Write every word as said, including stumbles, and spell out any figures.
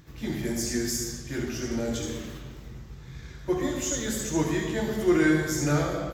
Kim więc jest pielgrzym nadziei? Po pierwsze, jest człowiekiem, który zna